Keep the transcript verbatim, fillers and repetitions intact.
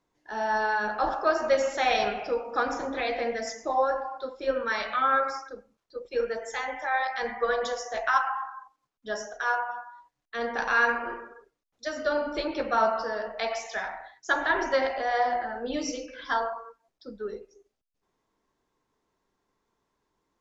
Uh, of course, the same, to concentrate in the sport, to feel my arms, to, to feel the center, and going just up, just up, and um, just don't think about uh, extra. Sometimes the uh, music helps to do it.